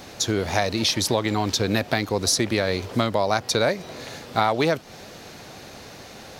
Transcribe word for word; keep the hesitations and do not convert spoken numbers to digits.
who have had issues logging on to NetBank or the C B A mobile app today. Uh, we have